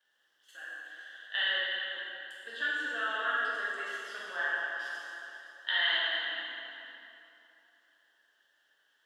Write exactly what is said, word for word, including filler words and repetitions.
So, um, the chances are routers exist somewhere else. Um,